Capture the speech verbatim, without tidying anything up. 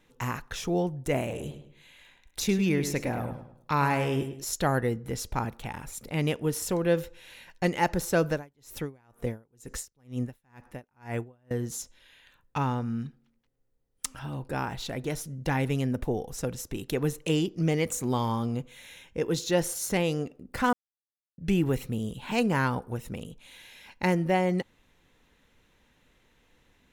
actual day, two, two years, years ago, ago, I started this podcast. And it was sort of an episode that I just threw out there. It was explaining the fact that I was, um, oh gosh, I guess diving in the pool, so to speak. It was eight minutes long. It was just saying, come be with me, hang out with me. And then